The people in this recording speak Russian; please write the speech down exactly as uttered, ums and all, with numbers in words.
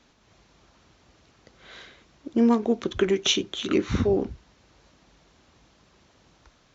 не могу подключить телефон